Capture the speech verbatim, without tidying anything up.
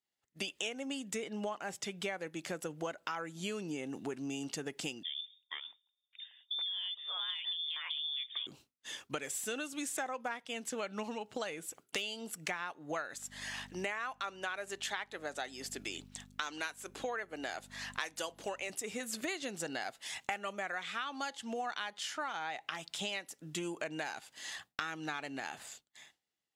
The enemy didn't want us together because of what our union would mean to the kingdom. But as soon as we settled back into a normal place, things got worse. Now I'm not as attractive as I used to be. I'm not supportive enough. I don't pour into his visions enough. And no matter how much more I try, I can't do enough. I'm not enough.